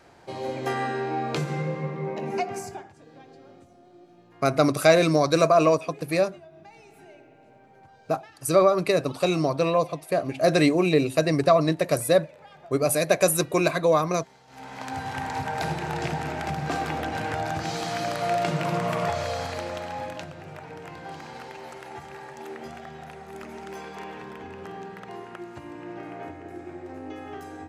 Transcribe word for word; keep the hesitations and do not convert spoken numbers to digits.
فانت متخيل المعضله بقى اللي هو تحط فيها؟ لا سيبك بقى من كده، انت متخيل المعضله اللي هو تحط فيها؟ مش قادر يقول للخادم بتاعه ان انت كذاب، ويبقى ساعتها كذب كل حاجه هو عملها.